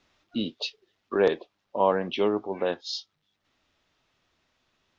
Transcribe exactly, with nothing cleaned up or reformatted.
Eat, bread, or endurable less.